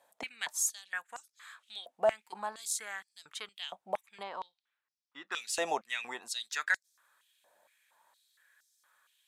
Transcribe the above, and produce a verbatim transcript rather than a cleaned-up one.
tim mạch Sarawak, một bang của Malaysia nằm trên đảo Borneo. Ý tưởng xây một nhà nguyện dành cho các